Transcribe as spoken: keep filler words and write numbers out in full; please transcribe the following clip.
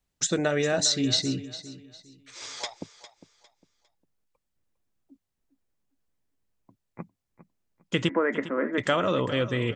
Justo en Navidad, sí, sí. ¿Qué tipo de queso es? ¿De cabra o de, o de,